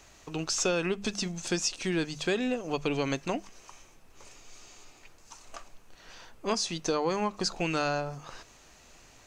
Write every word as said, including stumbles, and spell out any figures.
Donc ça, le petit fascicule habituel, on va pas le voir maintenant. Ensuite, alors voyons voir qu'est-ce qu'on a.